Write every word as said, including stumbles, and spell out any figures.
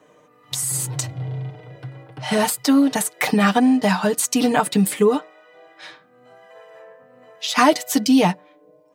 Psst. Hörst du das Knarren der Holzdielen auf dem Flur? Schalte zu dir.